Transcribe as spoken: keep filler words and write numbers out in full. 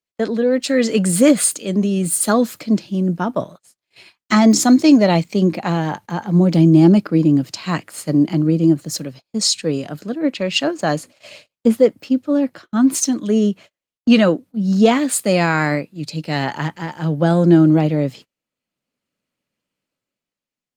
that literatures exist in these self-contained bubbles. And something that I think uh, a a more dynamic reading of texts and, and reading of the sort of history of literature shows us is that people are constantly, you know, yes, they are. You take a, a, a well known writer of